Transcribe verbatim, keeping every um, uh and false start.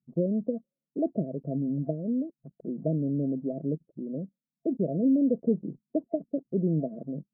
Gente lo caricano in van, a cui danno il nome di Arlecchino, e girano il mondo così, d'estate ed inverno.